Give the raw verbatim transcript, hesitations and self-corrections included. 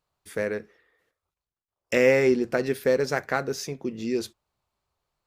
Férias. É, ele tá de férias a cada cinco dias.